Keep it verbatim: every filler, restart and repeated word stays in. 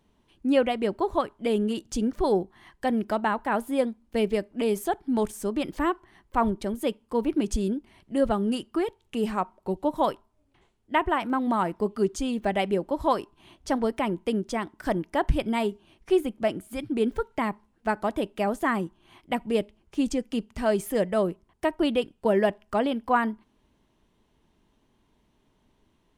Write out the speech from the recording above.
Nhiều đại biểu Quốc hội đề nghị chính phủ cần có báo cáo riêng về việc đề xuất một số biện pháp phòng chống dịch covid mười chín đưa vào nghị quyết kỳ họp của Quốc hội. Đáp lại mong mỏi của cử tri và đại biểu Quốc hội, trong bối cảnh tình trạng khẩn cấp hiện nay khi dịch bệnh diễn biến phức tạp và có thể kéo dài, đặc biệt khi chưa kịp thời sửa đổi các quy định của luật có liên quan,